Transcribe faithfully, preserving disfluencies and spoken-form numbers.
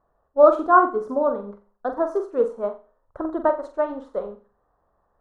Well, she died this morning, and her sister is here, come to beg a strange thing.